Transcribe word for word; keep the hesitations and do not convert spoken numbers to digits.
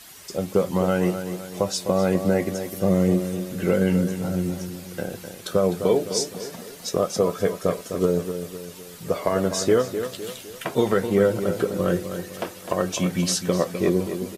I've got my plus five, negative five ground and uh, twelve volts, so that's all hooked up to the, the harness here. Over here I've got my R G B SCART cable.